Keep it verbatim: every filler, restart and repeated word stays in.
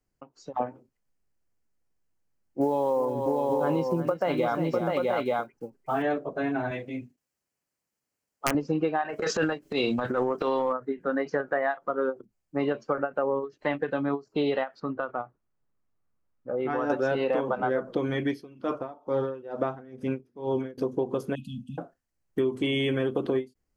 अच्छा। वो वो हनी सिंह हनी पता है क्या हनी आपको? सिंह पता है क्या आपको? हाँ यार पता है ना है कि। हनी सिंह के गाने कैसे लगते हैं? मतलब वो तो अभी तो नहीं चलता यार, पर मैं जब छोटा था वो उस टाइम पे तो मैं उसकी रैप सुनता था। भाई हाँ बहुत यार अच्छे रैप तो रैप बनाता रैप था। तो मैं भी सुनता था, पर ज्यादा हनी सिंह को मैं तो फोकस नहीं किया था, क्योंकि मेरे को तो